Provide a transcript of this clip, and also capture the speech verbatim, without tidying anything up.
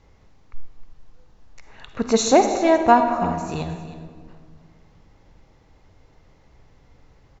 путешествие по абхазии